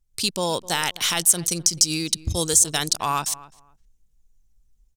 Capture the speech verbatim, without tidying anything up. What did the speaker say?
people that had something to do to pull this event off.